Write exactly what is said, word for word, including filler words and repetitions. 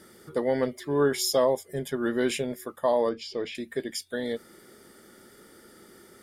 The woman threw herself into revision for college so she could experience